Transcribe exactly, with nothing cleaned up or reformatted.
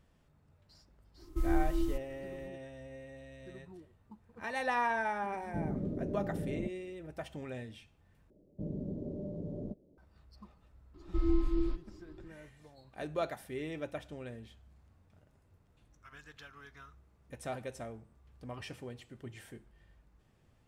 Cachette. Olha lá. Vai tomar café, vai tastar um linge. Vai tomar café, vai tastar um linge. Regarde ça, regarde ça. T'as marché chauffe un petit peu pour du feu.